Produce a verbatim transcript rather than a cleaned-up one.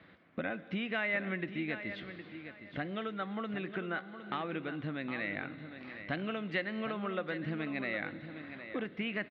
ഒരാൾ തീ കായാൻ വേണ്ടി തീ കത്തിച്ചു. തങ്ങളും നമ്മളും നിൽക്കുന്ന ആ ഒരു ബന്ധം എങ്ങനെയാണ്? തങ്ങളും ജനങ്ങളുമുള്ള ബന്ധം എങ്ങനെയാണ്? ഒരു തീ